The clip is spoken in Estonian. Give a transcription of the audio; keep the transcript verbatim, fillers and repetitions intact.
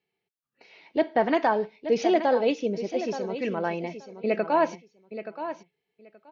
Lõppev nädal tõi selle talve esimese tõsisema külmalaine, millega kaas, millega kaas, millega kaas